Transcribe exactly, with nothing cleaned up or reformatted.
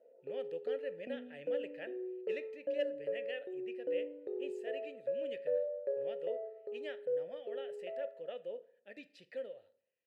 ᱱᱚᱣᱟ ᱫᱚᱠᱟᱱ ᱨᱮ ᱢᱮᱱᱟᱜ ᱟᱭᱢᱟ ᱞᱮᱠᱟᱱ ᱤᱞᱮᱠᱴᱨᱤᱠᱮᱞ ᱵᱷᱮᱱᱮᱜᱟᱨ ᱤᱫᱤ ᱠᱟᱛᱮ ᱤᱧ ᱥᱟᱹᱨᱤᱜᱤᱧ ᱨᱩᱢᱩᱧ ᱟᱠᱟᱱᱟ ᱾ ᱱᱚᱣᱟ ᱫᱚ ᱤᱧᱟᱹᱜ ᱱᱟᱣᱟ ᱚᱲᱟᱜ ᱥᱮᱴᱟᱯ ᱠᱚᱨᱟᱣ ᱫᱚ ᱟᱹᱰᱤ ᱪᱤᱠᱟᱹᱲᱚᱜᱼᱟ ᱾